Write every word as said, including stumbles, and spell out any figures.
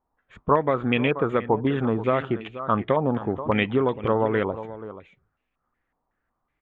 Спроба змінити запобіжний захід Антоненку в понеділок провалилась.